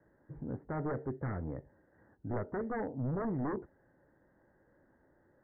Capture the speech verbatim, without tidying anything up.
stawia pytanie, dlatego mój lud